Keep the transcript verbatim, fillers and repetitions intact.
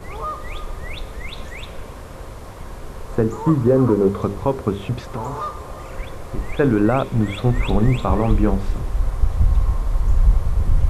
Celles-ci viennent de notre propre substance et celles-là nous sont fournies par l'ambiance.